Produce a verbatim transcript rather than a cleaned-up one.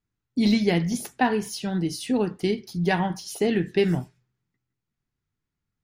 Il y a disparition des sûretés qui garantissaient le paiement.